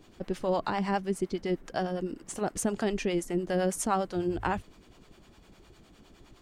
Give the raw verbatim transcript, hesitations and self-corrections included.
before. I have visited um, some countries in the southern Africa.